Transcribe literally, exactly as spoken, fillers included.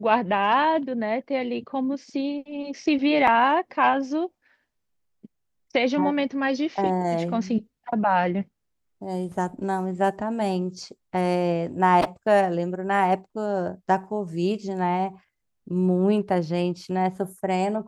guardado, né, ter ali como se se virar caso seja um momento mais difícil de É, conseguir trabalho. é, exa- não, exatamente. É, na época, lembro na época da Covid, né? Muita gente, né, sofrendo